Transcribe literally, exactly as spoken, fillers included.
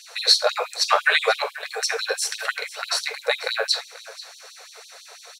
just uh, it's not really well because it's definitely plastic, like allergy.